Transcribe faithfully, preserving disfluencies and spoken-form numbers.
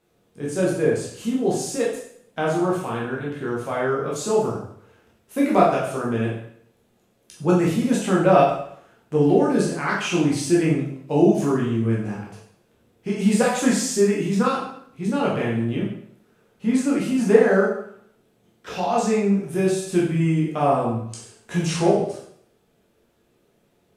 It says this, he will sit as a refiner and purifier of silver. Think about that for a minute. When the heat is turned up, the Lord is actually sitting over you in that. He, he's actually sitting, he's not, he's not abandoning you. He's, the, he's there causing this to be um, controlled.